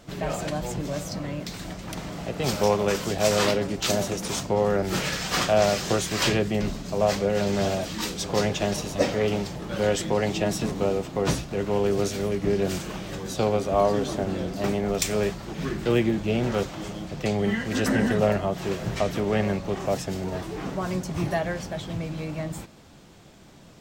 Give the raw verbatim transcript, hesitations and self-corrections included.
Best of Lefty was tonight? I think both. Like, we had a lot of good chances to score, and uh, of course we could have been a lot better in uh, scoring chances and creating better scoring chances. But of course their goalie was really good, and so was ours. And I mean, it was really, really good game. But I think we, we just need to learn how to how to win and put pucks in the net. Wanting to be better, especially maybe against